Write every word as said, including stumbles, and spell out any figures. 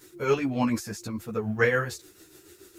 early warning system for the rarest